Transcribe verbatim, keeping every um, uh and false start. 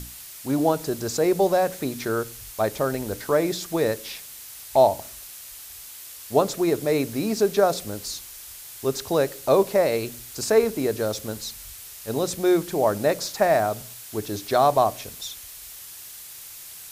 We want to disable that feature by turning the tray switch off. Once we have made these adjustments, let's click OK to save the adjustments, and let's move to our next tab, which is Job Options.